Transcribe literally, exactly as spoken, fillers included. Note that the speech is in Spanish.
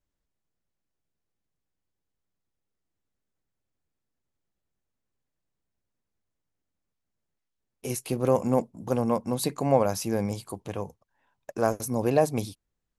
Es que, bro, no, bueno, no, no sé cómo habrá sido en México, pero las novelas mexicanas